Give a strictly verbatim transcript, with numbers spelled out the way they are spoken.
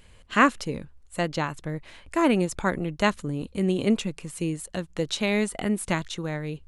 Have to, said Jasper, guiding his partner deftly in the intricacies of the chairs and statuary.